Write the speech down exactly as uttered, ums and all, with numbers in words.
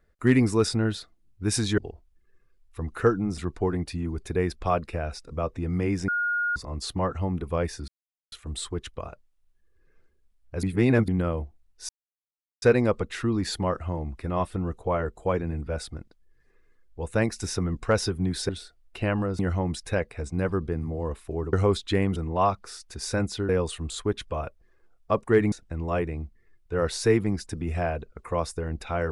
Greetings, listeners. This is your from Curtains reporting to you with today's podcast about the amazing on smart home devices from SwitchBot. As you know, setting up a truly smart home can often require quite an investment. Well, thanks to some impressive new sensors, cameras, your home's tech has never been more affordable. Your host James and locks to sensor sales from SwitchBot, upgrading and lighting, there are savings to be had across their entire